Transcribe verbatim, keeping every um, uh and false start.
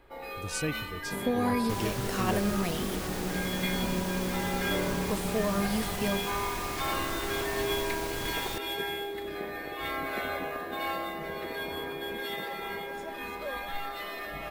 For the sake of it. Before you get caught in the rain. Before you feel...